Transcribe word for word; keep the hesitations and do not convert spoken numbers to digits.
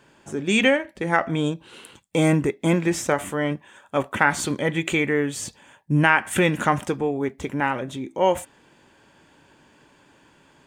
as a leader to help me in the endless suffering of classroom educators not feeling comfortable with technology or